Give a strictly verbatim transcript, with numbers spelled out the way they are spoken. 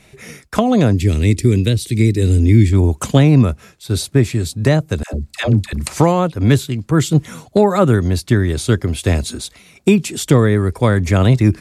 Calling on Johnny to investigate an unusual claim, a suspicious death, an attempted fraud, a missing person, or other mysterious circumstances. Each story required Johnny to